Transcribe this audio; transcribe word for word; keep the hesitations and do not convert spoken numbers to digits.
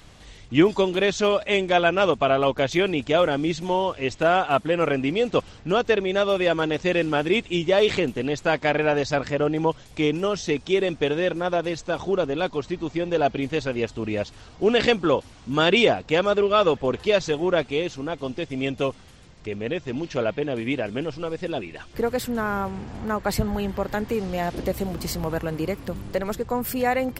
Y un congreso engalanado para la ocasión y que ahora mismo está a pleno rendimiento. No ha terminado de amanecer en Madrid y ya hay gente en esta carrera de San Jerónimo que no se quieren perder nada de esta jura de la Constitución de la princesa de Asturias. Un ejemplo, María, que ha madrugado porque asegura que es un acontecimiento que merece mucho la pena vivir al menos una vez en la vida. Creo que es una, una ocasión muy importante y me apetece muchísimo verlo en directo. Tenemos que confiar en